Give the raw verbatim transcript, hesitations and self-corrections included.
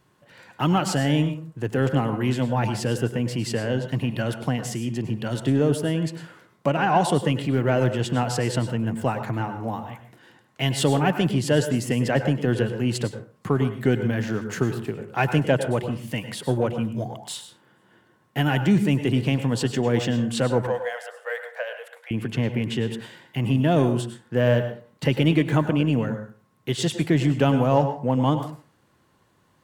I'm not saying that there's not a reason why he says the things he says, and he does plant seeds and he does do those things, but I also think he would rather just not say something than flat come out and lie. And so when I think he says these things, I think there's at least a pretty good measure of truth to it. I think that's what he thinks or what he wants. And I do think that he came from a situation, several programs that were very competitive, competing for championships, and he knows that take any good company anywhere, it's just because you've done well one month,